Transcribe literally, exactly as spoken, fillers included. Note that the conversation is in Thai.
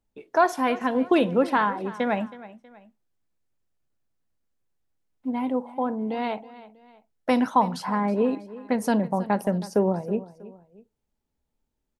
ก็ใช้ทั้งผู้หญิงผู้ชายใช่ไหมได้ทุกคนด้วยเป็นของใช้เป็นส่วนหนึ่งของการเสริมสวย